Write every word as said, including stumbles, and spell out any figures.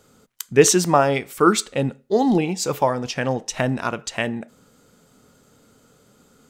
This is my first and only, so far on the channel, ten out of ten.